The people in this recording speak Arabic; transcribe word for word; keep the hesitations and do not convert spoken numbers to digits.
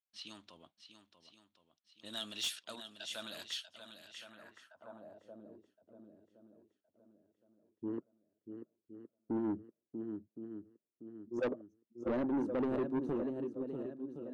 سيون طبعا سيون طبعا سيون طبعا لان انا ماليش في قوي افلام الاكشن افلام الاكشن افلام الاكشن افلام الاكشن افلام الاكشن بالنسبه لي هاري بوتر